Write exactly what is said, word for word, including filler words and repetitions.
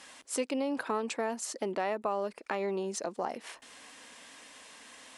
Sickening contrasts and diabolic ironies of life.